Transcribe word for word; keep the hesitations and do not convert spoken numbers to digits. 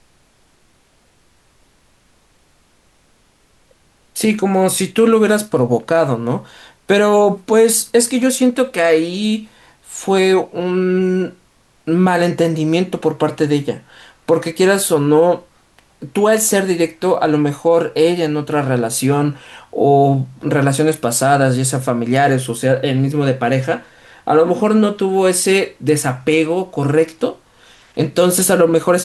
Sí, como si tú lo hubieras provocado, ¿no? Pero pues es que yo siento que ahí fue un malentendimiento por parte de ella, porque quieras o no, tú al ser directo, a lo mejor ella en otra relación o relaciones pasadas, ya sea familiares o sea el mismo de pareja, a lo mejor no tuvo ese desapego correcto, entonces a lo mejor